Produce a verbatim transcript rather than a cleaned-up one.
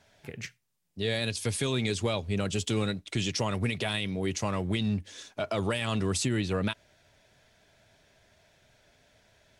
package. Yeah, and it's fulfilling as well. You're not just doing it because you're trying to win a game or you're trying to win a, a round or a series or a match.